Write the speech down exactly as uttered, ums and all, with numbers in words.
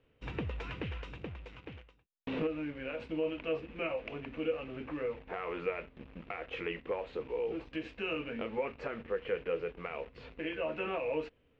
But look at me, that's the one that doesn't melt when you put it under the grill. How is that actually possible? It's disturbing. At what temperature does it melt? It, I don't know. I was